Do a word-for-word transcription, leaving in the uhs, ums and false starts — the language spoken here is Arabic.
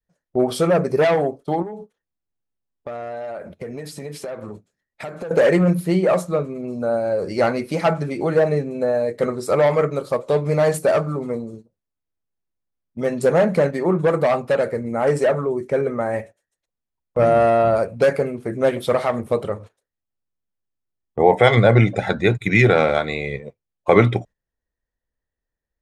ووصلها بدراعه وبطوله. فكان نفسي نفسي اقابله. حتى تقريبا في اصلا آه، يعني في حد بيقول يعني ان آه، كانوا بيسالوا عمر بن الخطاب مين عايز تقابله من من زمان، كان بيقول برضه عنترة كان عايز يقابله ويتكلم معاه. فده كان في دماغي بصراحة من فترة. هو فعلا قابل تحديات كبيره يعني، قابلته